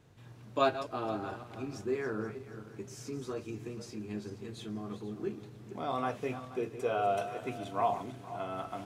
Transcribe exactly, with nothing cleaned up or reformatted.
But uh, he's there. It seems like he thinks he has an insurmountable lead. Well, and I think that uh, I think he's wrong. Uh,